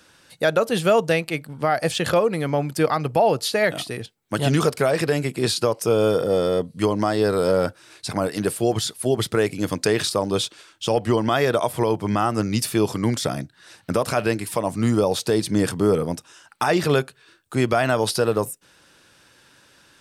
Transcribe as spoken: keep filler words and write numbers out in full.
Ja, dat is wel, denk ik, waar F C Groningen momenteel aan de bal het sterkst ja. is. Wat ja. je nu gaat krijgen, denk ik, is dat uh, uh, Bjorn Meijer, uh, zeg maar in de voorbes- voorbesprekingen van tegenstanders, zal Bjorn Meijer de afgelopen maanden niet veel genoemd zijn. En dat gaat, denk ik, vanaf nu wel steeds meer gebeuren. Want eigenlijk kun je bijna wel stellen dat